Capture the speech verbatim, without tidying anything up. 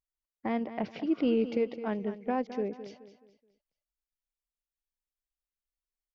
and affiliated undergraduates.